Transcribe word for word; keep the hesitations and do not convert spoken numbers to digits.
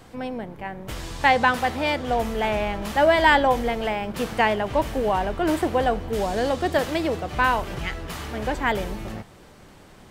ไม่เหมือนกันไปบางประเทศลมแรงแล้วเวลาลมแรงๆจิตใจเราก็กลัวเราก็รู้สึกว่าเรากลัวแล้วเราก็จะไม่อยู่กับเป้าอย่างเงี้ยมันก็ชาเลนจ์